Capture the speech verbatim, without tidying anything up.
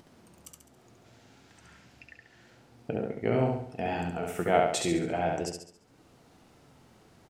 There we go. And I forgot to add this